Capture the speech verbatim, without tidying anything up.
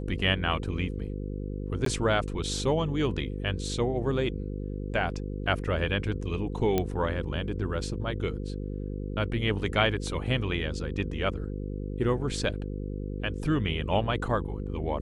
began now to leave me, for this raft was so unwieldy and so overladen that, after I had entered the little cove where I had landed the rest of my goods, not being able to guide it so handily as I did the other, it overset, and threw me and all my cargo into the water.